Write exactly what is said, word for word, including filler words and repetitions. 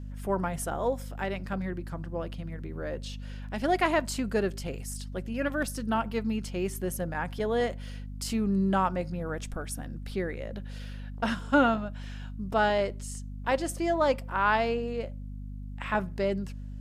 for myself. I didn't come here to be comfortable. I came here to be rich. I feel like I have too good of taste. Like the universe did not give me taste this immaculate to not make me a rich person, period. Um, but I just feel like I have been through